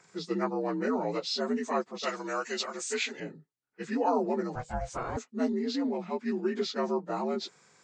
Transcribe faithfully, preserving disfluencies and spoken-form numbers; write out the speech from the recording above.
is the number one mineral that seventy-five percent of Americans are deficient in. If you are a woman over thirty-five, magnesium will help you rediscover balance